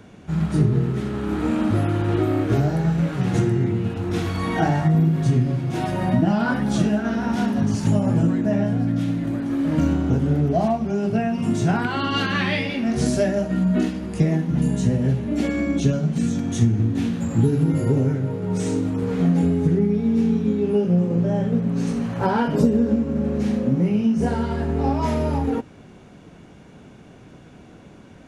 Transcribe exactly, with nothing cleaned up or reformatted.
Can tell just two little words, three little letters. I do means I